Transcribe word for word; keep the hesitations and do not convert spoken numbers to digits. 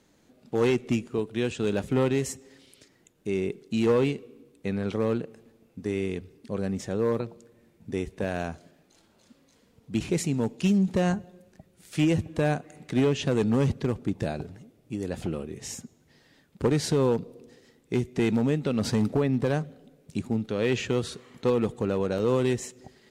poético, criollo de las flores, eh, y hoy en el rol de organizador de esta vigésimo quinta fiesta criolla de nuestro hospital y de las flores. Por eso este momento nos encuentra, y junto a ellos todos los colaboradores